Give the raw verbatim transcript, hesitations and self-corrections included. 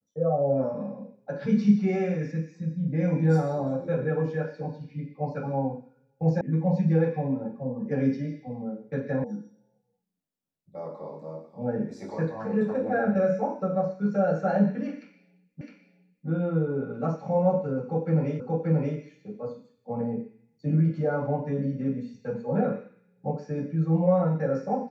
et en- à critiquer cette, cette idée ou bien à faire des recherches scientifiques concernant, concernant le considérer comme, comme hérétique, comme quelqu'un. D'accord, d'accord. Oui. Et c'est quoi C'est ton, très, ton très, très intéressant parce que ça, ça implique le- l'astronaute Copernic, Copernic, je ne sais pas si tu connais, c'est lui qui a inventé l'idée du système solaire. Donc c'est plus ou moins intéressant.